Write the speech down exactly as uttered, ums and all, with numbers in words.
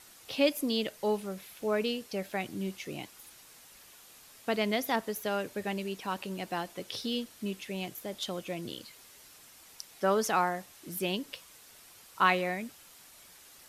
Kids need over forty different nutrients. But in this episode, we're going to be talking about the key nutrients that children need. Those are zinc, iron,